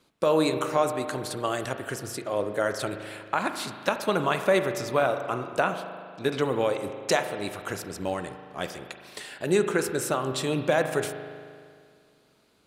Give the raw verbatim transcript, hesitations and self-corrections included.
Bowie and Crosby comes to mind. Happy Christmas to all. Regards, Tony. I actually, that's one of my favourites as well. And that Little Drummer Boy is definitely for Christmas morning, I think. A new Christmas song tune, Bedford